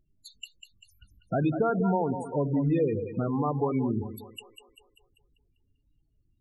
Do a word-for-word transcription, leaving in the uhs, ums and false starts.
At the third month of the year, my mama born me.